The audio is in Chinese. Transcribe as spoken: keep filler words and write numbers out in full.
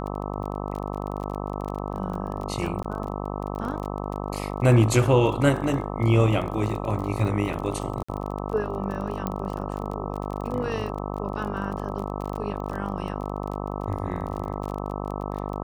呃，行啊。那你之后，那那你有养过一些？哦，你可能没养过宠物。对，我没有养过小宠物，因为我爸妈他都不养，不让我养。嗯哼。